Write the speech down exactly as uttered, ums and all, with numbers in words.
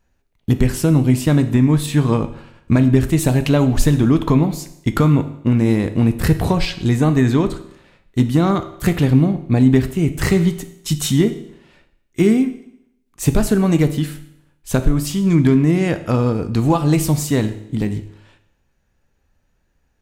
Les personnes ont réussi à mettre des mots sur euh, « ma liberté s'arrête là où celle de l'autre commence ». Et comme on est, on est très proches les uns des autres, eh bien, très clairement, ma liberté est très vite titillée. Et c'est pas seulement négatif, ça peut aussi nous donner euh, de voir l'essentiel, il a dit.